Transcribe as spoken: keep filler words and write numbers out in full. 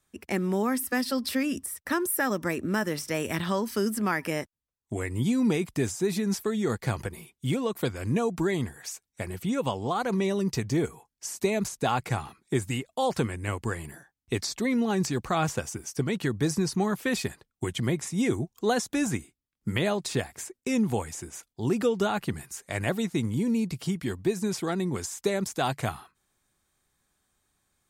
and more special treats. Come celebrate Mother's Day at Whole Foods Market. When you make decisions for your company, you look for the no-brainers. And if you have a lot of mailing to do, Stamps dot com is the ultimate no-brainer. It streamlines your processes to make your business more efficient, which makes you less busy. Mail checks, invoices, legal documents, and everything you need to keep your business running with Stamps dot com.